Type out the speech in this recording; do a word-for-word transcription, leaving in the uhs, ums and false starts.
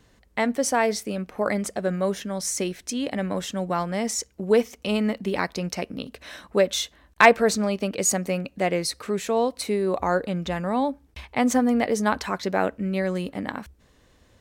emphasize the importance of emotional safety and emotional wellness within the acting technique, which I personally think is something that is crucial to art in general and something that is not talked about nearly enough.